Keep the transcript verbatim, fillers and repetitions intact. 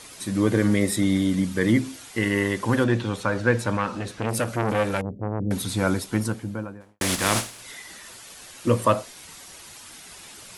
sì, due o tre mesi liberi. E come ti ho detto, sono stato in Svezia, ma un'esperienza più bella, che proprio penso sia l'esperienza più bella della mia vita. L'ho fatta